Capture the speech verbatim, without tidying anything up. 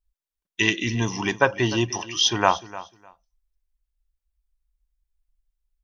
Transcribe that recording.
Et il ne voulait pas payer pour tout cela.